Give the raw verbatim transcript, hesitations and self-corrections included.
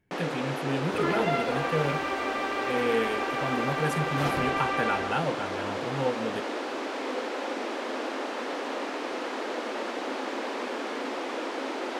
En fin, influye mucho, claro, porque tienes que ver eh, que cuando uno crece en clima frío, hasta el hablado cambia. Nosotros lo, lo de-